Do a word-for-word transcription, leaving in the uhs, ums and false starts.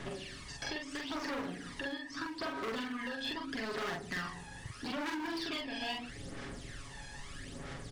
스트레스 해소는 성적 오작물로 취급되어져 왔다. 이러한 현실에 대해